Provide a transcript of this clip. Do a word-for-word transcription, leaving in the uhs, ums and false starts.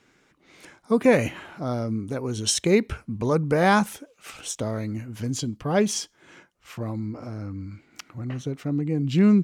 Okay, um, that was Escape, Bloodbath, starring Vincent Price, from, um, when was that from again? June